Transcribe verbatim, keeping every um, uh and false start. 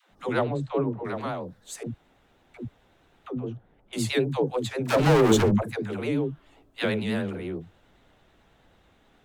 logramos todo lo programado. Y ciento ochenta módulos en el Parque del Río y Avenida del Río.